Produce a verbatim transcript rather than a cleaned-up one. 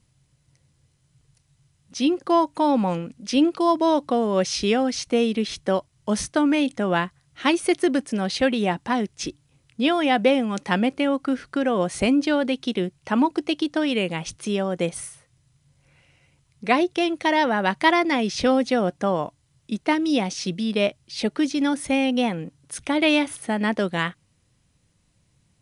人工肛門、人工膀胱を使用している人、オストメイトは排泄物の処理やパウチ、尿や便を溜めておく袋を洗浄できる多目的トイレが必要です。外見からはわからない症状等、痛みやしびれ、食事の制限、疲れやすさなどが